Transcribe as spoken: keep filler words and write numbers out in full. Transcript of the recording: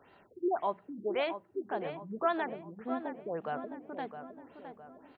실내 업체들의 시가는 무관하게 분석 결과가 쏟아졌습니다.